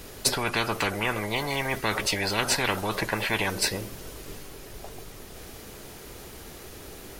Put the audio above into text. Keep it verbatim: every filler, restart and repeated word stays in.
Приветствует этот обмен мнениями по активизации работы Конференции.